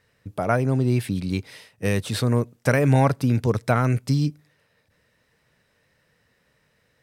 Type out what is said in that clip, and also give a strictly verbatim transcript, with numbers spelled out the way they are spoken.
Imparare i nomi dei figli. Eh, ci sono tre morti importanti